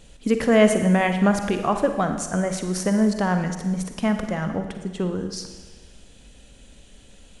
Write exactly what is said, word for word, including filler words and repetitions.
He declares that the marriage must be off at once unless you will send those diamonds to Mister Camperdown or to the jewellers.